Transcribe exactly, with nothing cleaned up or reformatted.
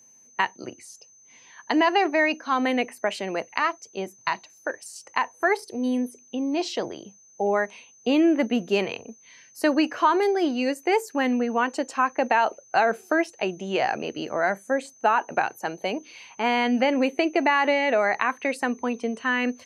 at least. Another very common expression with at is at first. At first means initially or in the beginning. So we commonly use this when we want to talk about our first idea maybe, or our first thought about something, and then we think about it, or after some point in time,